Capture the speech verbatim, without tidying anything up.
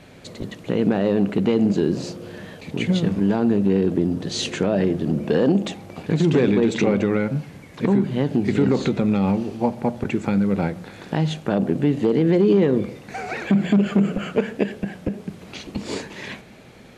To play my own cadenzas, which sure. have long ago been destroyed and burnt. Have you really waiting. destroyed your own? If oh, you, heavens, If you yes. looked at them now, what, what would you find they were like? I should probably be very, very ill.